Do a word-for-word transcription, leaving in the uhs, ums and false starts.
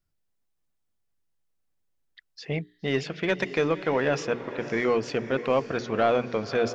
Sí, y eso fíjate qué es lo que voy a hacer, porque te digo, siempre todo apresurado, entonces